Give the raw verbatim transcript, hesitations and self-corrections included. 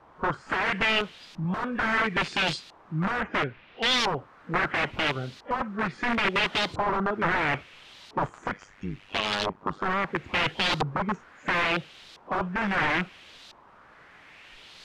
For Cyber Monday, this is massive, all workout programs. Every single workout program that we have is sixty-five percent off. It's by far the biggest sale of the year.